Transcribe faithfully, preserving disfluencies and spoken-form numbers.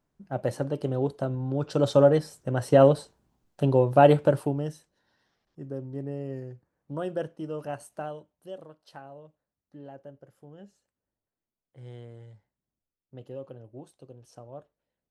A pesar de que me gustan mucho los olores, demasiados. Tengo varios perfumes y también he, no he invertido, gastado, derrochado plata en perfumes. eh, Me quedo con el gusto, con el sabor.